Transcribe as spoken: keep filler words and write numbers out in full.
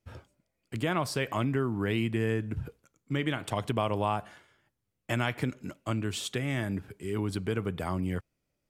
again, I'll say underrated, maybe not talked about a lot. And I can understand it was a bit of a down year.